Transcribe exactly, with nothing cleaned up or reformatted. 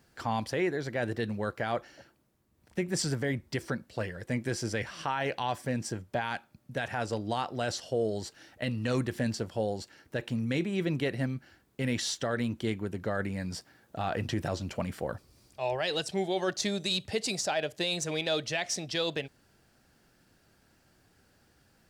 comps. Hey, there's a guy that didn't work out. I think this is a very different player. I think this is a high offensive bat that has a lot less holes and no defensive holes that can maybe even get him in a starting gig with the Guardians uh, in two thousand twenty-four. All right, let's move over to the pitching side of things. And we know Jackson Jobe and